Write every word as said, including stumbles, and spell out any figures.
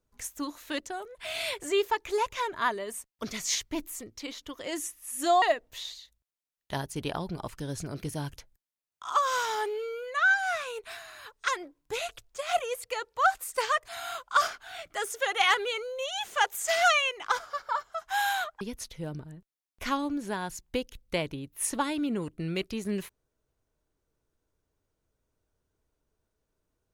Tuch füttern. Sie verkleckern alles. Und das Spitzentischtuch ist so hübsch. Da hat sie die Augen aufgerissen und gesagt: Oh nein! An Big Daddys Geburtstag? Oh, das würde er mir nie verzeihen. Oh. Jetzt hör mal. Kaum saß Big Daddy zwei Minuten mit diesen